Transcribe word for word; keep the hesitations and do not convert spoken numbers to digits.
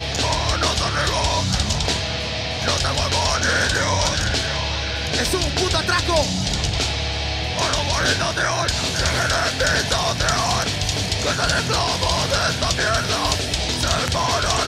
Oh, no te nego, yo te vuelvo niño. Es un puto atraco. Monopolización, regeneración, que es el esclavo de esta mierda. Se paran.